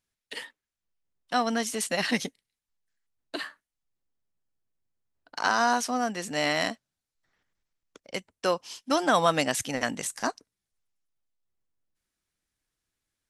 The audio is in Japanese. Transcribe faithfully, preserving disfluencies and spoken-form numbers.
あ、同じですね。はい。ああ、そうなんですね。えっと、どんなお豆が好きなんですか？